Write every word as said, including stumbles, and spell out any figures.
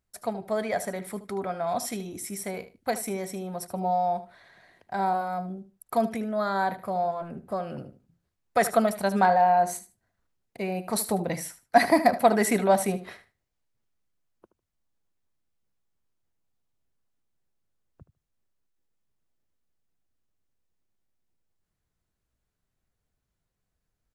cómo podría ser el futuro, ¿no? Si, si se, pues si decidimos cómo am, continuar con, con, pues con nuestras malas eh, costumbres, por decirlo así.